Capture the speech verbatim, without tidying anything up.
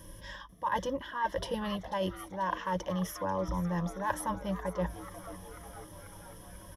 but I didn't have too many plates that had any swirls on them, so that's something I definitely